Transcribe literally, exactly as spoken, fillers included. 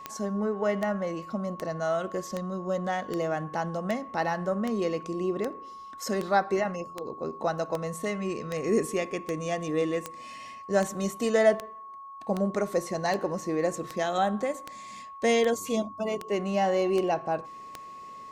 Soy muy buena, me dijo mi entrenador que soy muy buena levantándome, parándome y el equilibrio. Soy rápida, me dijo, cu- cuando comencé mi- me decía que tenía niveles, las- mi estilo era como un profesional, como si hubiera surfeado antes, pero siempre tenía débil la parte.